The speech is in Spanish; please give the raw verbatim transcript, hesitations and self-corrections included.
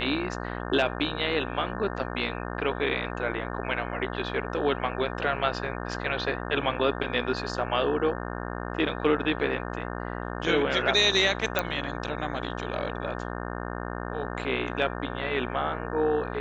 maíz, la piña y el mango también creo que entrarían como en amarillo, ¿cierto? O el mango entra más en, es que no sé, el mango dependiendo si está maduro, tiene un color diferente. Yo, bueno, yo la... creería que también entra en amarillo, la verdad. Ok, la piña y el mango.